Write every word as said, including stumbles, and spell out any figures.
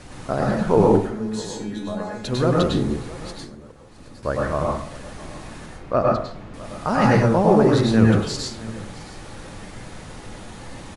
I hope you'll excuse my interrupting you, like Mom. But I have always noticed